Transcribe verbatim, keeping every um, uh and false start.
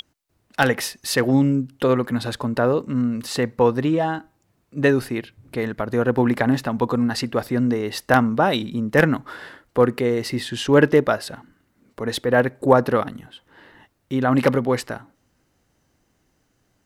Alex, según todo lo que nos has contado, ¿se podría deducir que el Partido Republicano está un poco en una situación de stand-by interno? Porque si su suerte pasa por esperar cuatro años y la única propuesta